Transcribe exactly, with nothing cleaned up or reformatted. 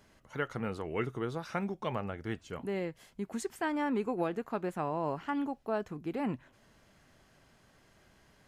활약하면서 월드컵에서 한국과 만나기도 했죠. 네, 이 구십사 년 미국 월드컵에서 한국과 독일은